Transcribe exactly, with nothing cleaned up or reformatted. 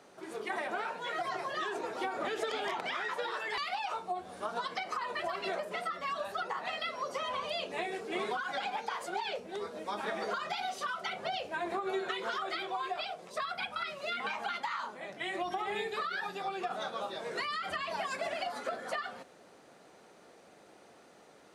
क्या है? आपके घर में जाके जिसके साथ है उसको धकेले, मुझे नहीं। How dare you touch me? How dare you shout at me? And how dare you want me shout at my me and my father? मैं आज आई थी ऑर्डर चुपचाप